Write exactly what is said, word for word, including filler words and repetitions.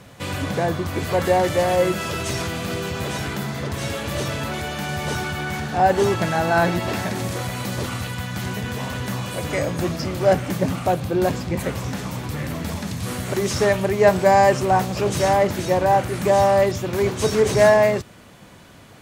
Dikasih kepada guys. Aduh, kena lagi. Pakai berjiwa tiga empat belas guys. Perisai meriam guys, langsung guys tiga ratus guys, ribu guys.